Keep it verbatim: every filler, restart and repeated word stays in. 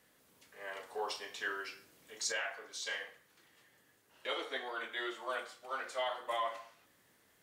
And of course the interior is exactly the same. The other thing we're going to do is we're going to, we're going to talk about